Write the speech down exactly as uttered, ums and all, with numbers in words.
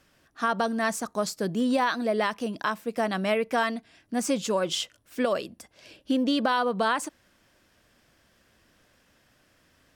habang nasa kustodiya ang lalaking African-American na si George Floyd. Hindi bababa sa